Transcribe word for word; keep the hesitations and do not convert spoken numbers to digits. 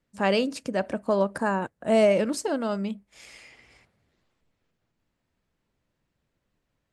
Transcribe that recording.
transparente que dá pra colocar. É, eu não sei o nome.